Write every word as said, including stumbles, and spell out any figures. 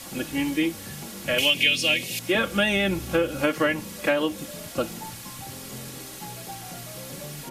in the community. And one girl's like, yep, me and her, her friend, Caleb. Like,